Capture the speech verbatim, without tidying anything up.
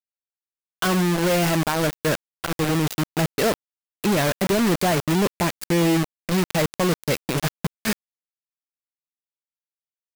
I'm where I'm embarrassed that I'm the woman who messed it up. You know, at the end of the day, you look back through U K politics,